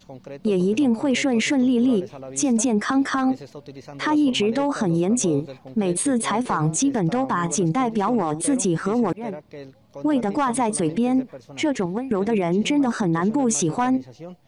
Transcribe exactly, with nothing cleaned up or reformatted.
也一定会顺顺利利、健健康康。他一直都很严谨，每次采访基本都把仅代表我自己和我认为的挂在嘴边。这种温柔的人真的很难不喜欢。